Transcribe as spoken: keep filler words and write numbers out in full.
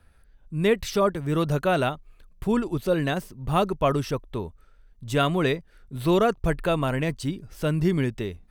Net shot विरोधकाला फूल उचलण्यास भाग पाडू शकतो, ज्यामुळे जोरात फटका मारण्याची संधी मिळते.